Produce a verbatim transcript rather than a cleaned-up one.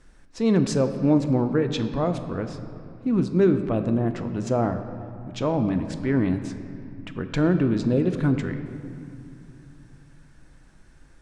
Seeing himself once more rich and prosperous, he was moved by the natural desire, which all men experience, to return to his native country.